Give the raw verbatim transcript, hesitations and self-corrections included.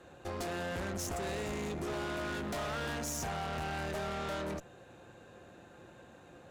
and stay by my side.